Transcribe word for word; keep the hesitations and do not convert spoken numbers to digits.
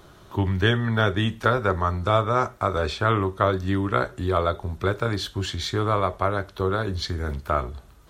Condemna dita demandada a deixar el local lliure i a la completa disposició de la part actora incidental.